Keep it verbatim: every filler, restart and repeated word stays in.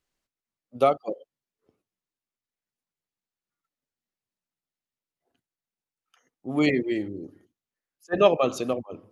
D'accord. Oui, oui, oui. C'est normal, c'est normal.